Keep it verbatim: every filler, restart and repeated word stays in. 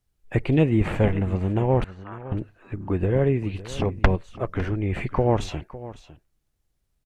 Akken ad yeffer lebḍen aɣursan deg udrar ideg tṣubbeḍ aqjun yif-ik ɣur-sen.